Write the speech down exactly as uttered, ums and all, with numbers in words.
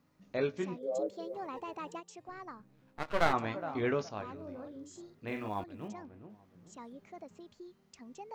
ఎల్ఫిన్ అక్కడ ఆమె ఏడోసారి నేను ఆమెను